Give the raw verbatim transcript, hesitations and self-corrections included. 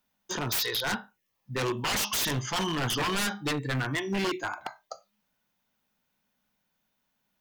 francesa, del bosc se'n fa una zona d'entrenament militar.